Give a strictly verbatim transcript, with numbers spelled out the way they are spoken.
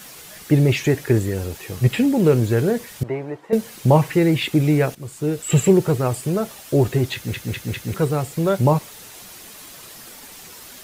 bir meşruiyet krizi yaratıyor. Bütün bunların üzerine devletin mafyayla işbirliği yapması, Susurluk kazasında ortaya çıkmış, çıkmış, çıkmış kazasında mafya